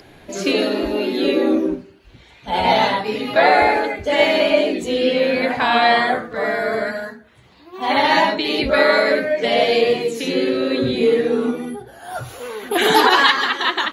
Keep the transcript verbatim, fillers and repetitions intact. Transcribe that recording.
To you. Happy birthday, dear Harper. Happy birthday to you.